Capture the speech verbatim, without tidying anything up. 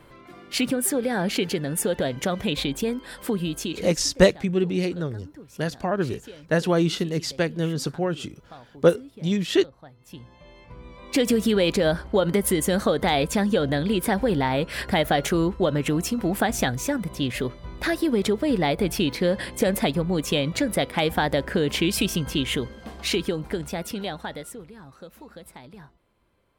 使用塑料甚至能缩短装配时间，赋予汽车。Expect people to be hating on you. That's part of it. That's why you shouldn't expect them to support you. But you should. 这就意味着我们的子孙后代将有能力在未来开发出我们如今无法想象的技术。它意味着未来的汽车将采用目前正在开发的可持续性技术，使用更加轻量化的塑料和复合材料。